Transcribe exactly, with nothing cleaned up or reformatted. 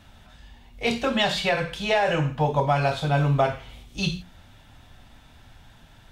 Esto me hace arquear un poco más la zona lumbar y